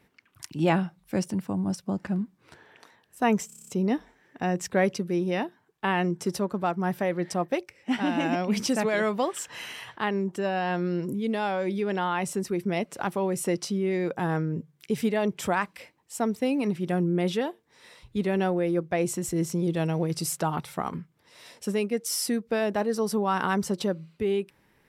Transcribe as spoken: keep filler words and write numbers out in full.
Yeah, first and foremost, welcome. Thanks, Tina. Uh, it's great to be here and to talk about my favorite topic, uh, which exactly. is wearables. And, um, you know, you and I, since we've met, I've always said to you, um, if you don't track something and if you don't measure, you don't know where your basis is and you don't know where to start from. So I think it's super, that is also why I'm such a big